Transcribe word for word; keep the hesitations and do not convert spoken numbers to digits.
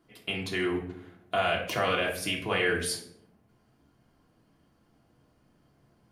into uh, Charlotte F C players